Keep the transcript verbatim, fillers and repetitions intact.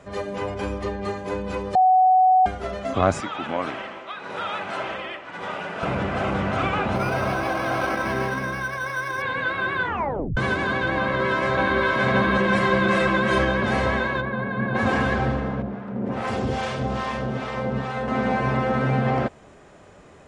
Klasiku, molim.